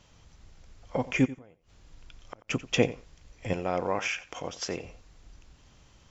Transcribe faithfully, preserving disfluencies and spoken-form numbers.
Ocuprin, Accucheck, and La Roche-Posay.